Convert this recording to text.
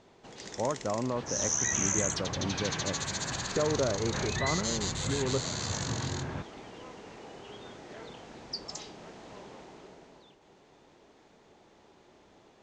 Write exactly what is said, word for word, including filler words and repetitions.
or download the active media dot n z app. Kia ora e te whānau, you're listening.